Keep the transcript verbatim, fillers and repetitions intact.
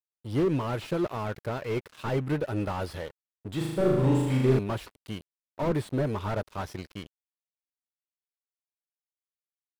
یہ martial art کا ایک ہائبرڈ انداز ہے جس پر بروس لی نے مشق کی اور اس میں مہارت حاصل کی۔